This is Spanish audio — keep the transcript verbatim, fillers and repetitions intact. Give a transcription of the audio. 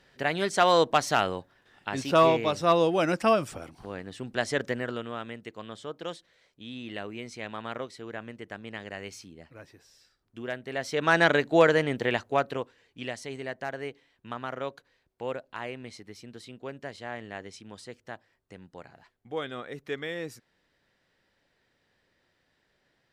Extrañó el sábado pasado. Así el sábado que, pasado, bueno, estaba enfermo. Bueno, es un placer tenerlo nuevamente con nosotros y la audiencia de Mamá Rock seguramente también agradecida. Gracias. Durante la semana, recuerden, entre las cuatro y las seis de la tarde, Mamá Rock por A M setecientos cincuenta, ya en la decimosexta temporada. Bueno, este mes